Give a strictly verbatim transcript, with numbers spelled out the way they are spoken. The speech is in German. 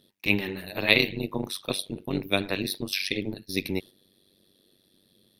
gingen Reinigungskosten und Vandalismusschäden signifikant.